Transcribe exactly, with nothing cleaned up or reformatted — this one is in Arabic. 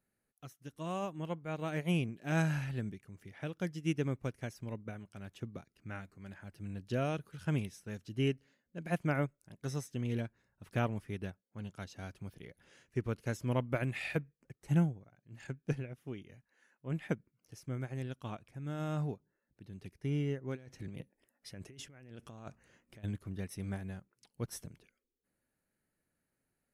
أصدقاء مربع الرائعين، أهلا بكم في حلقة جديدة من بودكاست مربع من قناة شباك. معكم أنا حاتم النجار، كل خميس ضيف جديد نبحث معه عن قصص جميلة، أفكار مفيدة ونقاشات مثرية. في بودكاست مربع نحب التنوع، نحب العفوية، ونحب تسمع معنا اللقاء كما هو بدون تقطيع ولا تلميع، عشان تعيشوا معنا اللقاء كأنكم جالسين معنا وتستمتعوا.